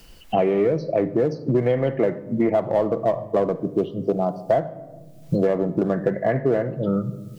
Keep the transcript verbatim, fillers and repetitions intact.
I A S, I P S, you name it, like we have all the uh, cloud applications in our stack. We have implemented end-to-end in